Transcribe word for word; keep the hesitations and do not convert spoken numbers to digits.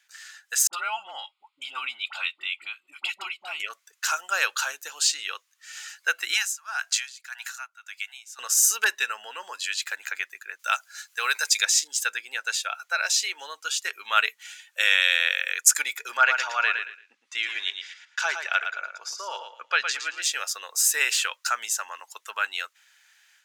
でそれをもう祈りに変えていく。受け取りたいよって、考えを変えてほしいよって。だってイエスは十字架にかかった時にその全てのものも十字架にかけてくれた。で俺たちが信じた時に私は新しいものとして生まれ、えー、作り生まれ変われるっていうふうに書いてあるからこそ、やっぱり自分自身はその聖書、神様の言葉によって